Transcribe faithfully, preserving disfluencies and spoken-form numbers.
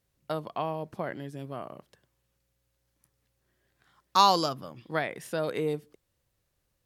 of all partners involved. All of them. Right. So if